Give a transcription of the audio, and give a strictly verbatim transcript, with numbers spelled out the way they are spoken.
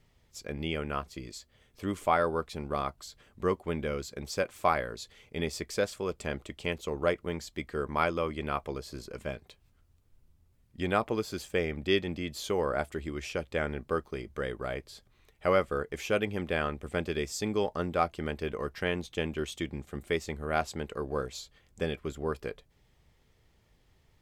and neo-Nazis, threw fireworks and rocks, broke windows, and set fires in a successful attempt to cancel right-wing speaker Milo Yiannopoulos' event. Yiannopoulos' fame did indeed soar after he was shut down in Berkeley, Bray writes. However, if shutting him down prevented a single undocumented or transgender student from facing harassment or worse, then it was worth it.